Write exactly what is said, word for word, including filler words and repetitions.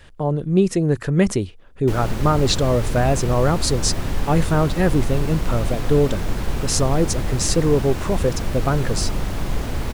On meeting the committee, who had managed our affairs in our absence, I found everything in perfect order, besides a considerable profit for the bankers.